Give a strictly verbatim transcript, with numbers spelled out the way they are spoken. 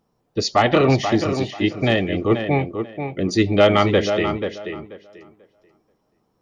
Des Weiteren schießen sich Gegner in den Rücken, wenn sie hintereinander stehen.